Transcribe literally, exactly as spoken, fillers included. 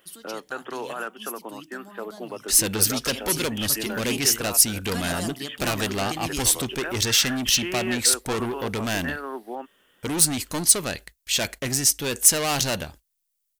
se dozvíte podrobnosti o registracích domén, pravidla a postupy i řešení případných sporů o domény. Různých koncovek však existuje celá řada.